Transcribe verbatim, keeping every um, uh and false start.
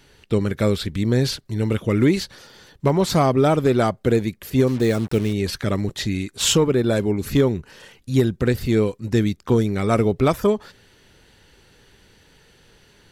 Mercados y Pymes. Mi nombre es Juan Luis. Vamos a hablar de la predicción de Anthony Scaramucci sobre la evolución y el precio de Bitcoin a largo plazo.